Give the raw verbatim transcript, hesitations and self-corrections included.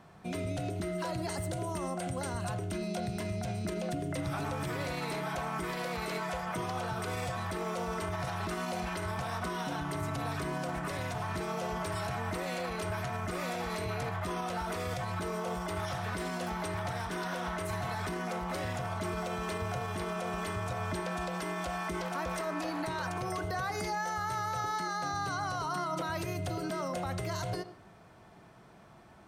Ayo semua buah hati.